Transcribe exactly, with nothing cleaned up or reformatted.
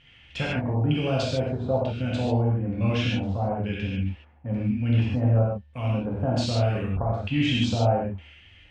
technical legal aspect of self-defense all the way to the emotional side of it. And, and when you stand up on the defense side or the prosecution side,